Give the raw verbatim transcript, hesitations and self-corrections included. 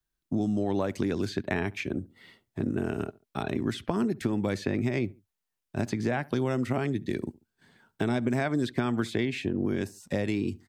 will more likely elicit action. And uh, I responded to him by saying, hey, that's exactly what I'm trying to do. And I've been having this conversation with Eddie